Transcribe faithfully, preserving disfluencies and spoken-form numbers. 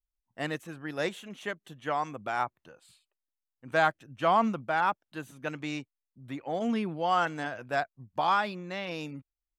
and it's his relationship to John the Baptist. In fact, John the Baptist is going to be the only one that by name